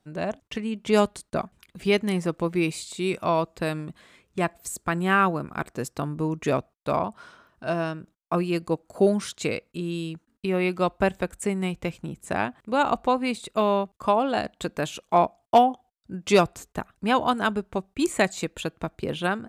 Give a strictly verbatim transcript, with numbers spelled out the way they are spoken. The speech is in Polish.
czyli Giotto. W jednej z opowieści o tym, jak wspaniałym artystą był Giotto, o jego kunszcie i, i o jego perfekcyjnej technice, była opowieść o kole, czy też o o Giotta. Miał on, aby popisać się przed papieżem,